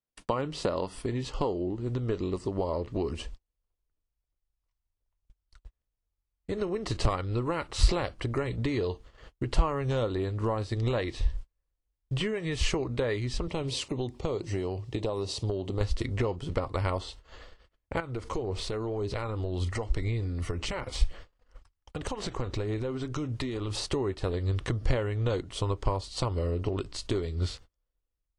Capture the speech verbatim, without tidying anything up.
by himself in his hole in the middle of the wild wood. In the winter-time the rat slept a great deal, retiring early and rising late. During his short day he sometimes scribbled poetry or did other small domestic jobs about the house, and of course there were always animals dropping in for a chat, and consequently there was a good deal of storytelling and comparing notes on the past summer and all its doings.